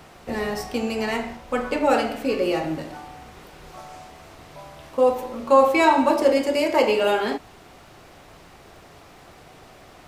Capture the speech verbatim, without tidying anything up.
സ്കിന്നിങ്ങനെ പൊട്ടി പോലെ എനിക്ക് ഫീൽ ചെയ്യാറുണ്ട്. കോഫി കോഫി ആകുമ്പോൾ ചെറിയ ചെറിയ തരികളാണ്.